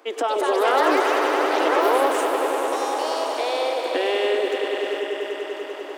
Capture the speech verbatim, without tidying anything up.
Three times around.